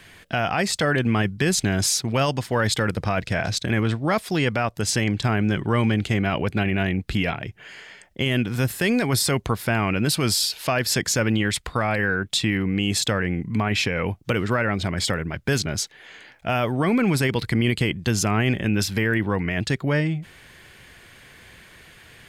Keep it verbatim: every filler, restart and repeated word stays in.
Uh, I started my business well before I started the podcast, and it was roughly about the same time that Roman came out with ninety-nine P I. And the thing that was so profound, and this was five, six, seven years prior to me starting my show, but it was right around the time I started my business, uh, Roman was able to communicate design in this very romantic way.